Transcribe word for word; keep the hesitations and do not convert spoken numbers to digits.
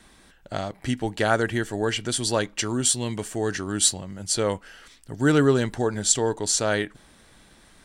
uh, people gathered here for worship. This was like Jerusalem before Jerusalem. And so a really, really important historical site.